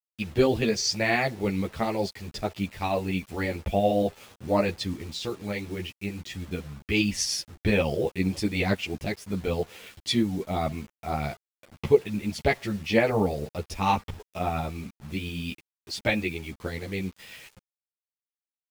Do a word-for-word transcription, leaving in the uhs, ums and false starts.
Bill hit a snag when McConnell's Kentucky colleague Rand Paul wanted to insert language into the base bill, into the actual text of the bill, to um, uh, put an inspector general atop um, the spending in Ukraine. I mean,